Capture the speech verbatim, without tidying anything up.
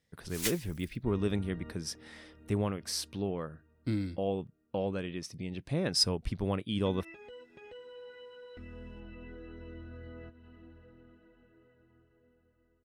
because they live here, but people are living here because they want to explore mm. all all that it is to be in Japan. So people want to eat all the